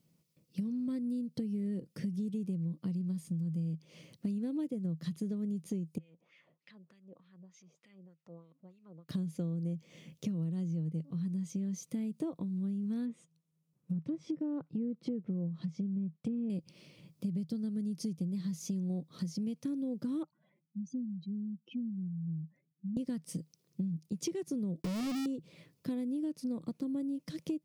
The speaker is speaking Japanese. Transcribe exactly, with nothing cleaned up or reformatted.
よんまんにんという区切りでもありますので、まあ、今までの活動について簡単にお話ししたいのと、まあ、今の感想をね、今日はラジオでお話をしたいと思います。私が YouTube を始めて、でベトナムについてね発信を始めたのがにせんじゅうきゅうねんのにがつ、うん、いちがつの終わりからにがつの頭にかけて